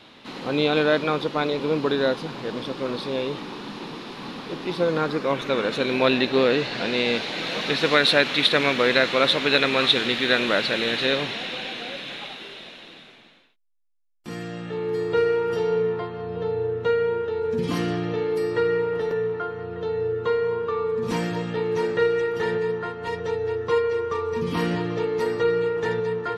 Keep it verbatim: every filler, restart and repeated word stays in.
अनि अहिले right now चाहिँ पानी एकदमै बढिरहेको छ, हेर्न सक्नुहुन्छ यहीँ यति साह्रो नाजुक अवस्था भइरहेको छ अहिले मल्लीको है। अनि त्यस्तै पारा सायद टिस्टामा भइरहेको होला, सबैजना मान्छेहरू निक्लिरहनु भएको छ अहिले यहाँ चाहिँ हो।